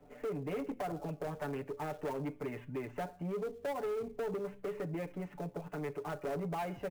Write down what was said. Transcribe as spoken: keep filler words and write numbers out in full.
tendente para o comportamento atual de preço desse ativo, porém podemos perceber aqui esse comportamento atual de baixa